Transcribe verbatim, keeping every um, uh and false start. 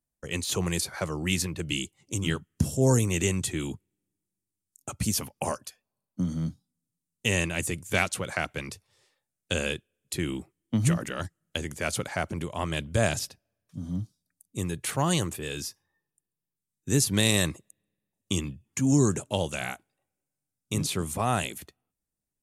and so many have a reason to be, and you're pouring it into a piece of art. Mm-hmm. And I think that's what happened uh, to mm-hmm. Jar Jar. I think that's what happened to Ahmed Best. Mm-hmm. And the triumph is this man endured all that and survived